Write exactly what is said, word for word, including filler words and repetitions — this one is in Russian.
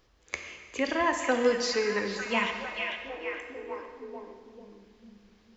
терраса лучшие друзья.